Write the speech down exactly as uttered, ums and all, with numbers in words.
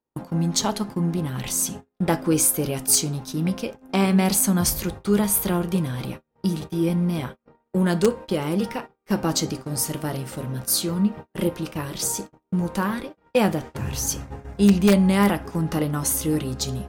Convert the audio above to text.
hanno cominciato a combinarsi. Da queste reazioni chimiche è emersa una struttura straordinaria, il D N A, una doppia elica capace di conservare informazioni, replicarsi, mutare e adattarsi. Il D N A racconta le nostre origini,